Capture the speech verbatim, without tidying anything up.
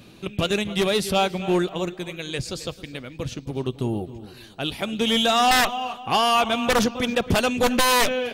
പതിനഞ്ച് വയസ്സാകുമ്പോൾ അവർക്ക് നിങ്ങൾ എസ് എസ് എഫിന്റെ മെമ്പർഷിപ്പ് കൊടുത്തു. അൽഹംദുലില്ലാഹ്, ആ മെമ്പർഷിപ്പിന്റെ ഫലം കൊണ്ട്